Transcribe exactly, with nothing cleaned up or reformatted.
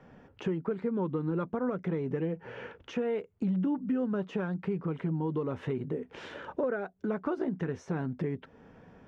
Cioè in qualche modo nella parola credere c'è il dubbio, ma c'è anche in qualche modo la fede. Ora, la cosa interessante